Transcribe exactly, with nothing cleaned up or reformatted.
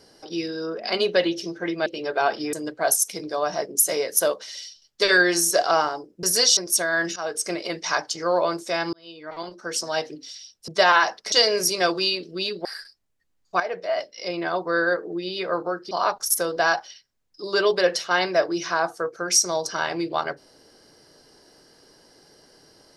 you, anybody can pretty much think about you, and the press can go ahead and say it. So there's um, position concern, how it's going to impact your own family, your own personal life, and that, you know, we we work quite a bit. You know, we're we are working clocks, so that little bit of time that we have for personal time, we want to